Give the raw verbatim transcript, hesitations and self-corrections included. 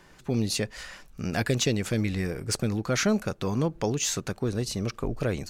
Помните окончание фамилии господина Лукашенко, то оно получится такое, знаете, немножко украинское.